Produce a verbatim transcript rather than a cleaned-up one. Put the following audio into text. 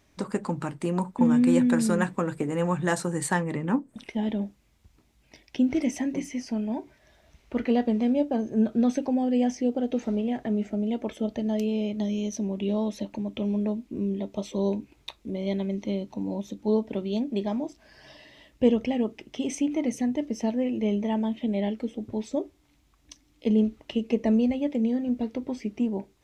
que compartimos con aquellas Mm, personas con las que tenemos lazos de sangre, ¿no? claro. Qué interesante es eso, ¿no? Porque la pandemia, pues, no, no sé cómo habría sido para tu familia. En mi familia, por suerte, nadie, nadie se murió. O sea, es como todo el mundo mm, lo pasó medianamente como se pudo, pero bien, digamos. Pero claro, que, que es interesante a pesar del, del drama en general que supuso, el, im- que, que también haya tenido un impacto positivo.